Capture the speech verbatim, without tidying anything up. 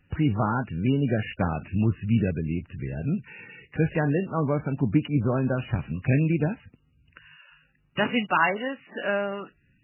privat, weniger Staat muss wiederbelebt werden. Christian Lindner und Wolfgang Kubicki sollen das schaffen. Können die das? Das sind beides äh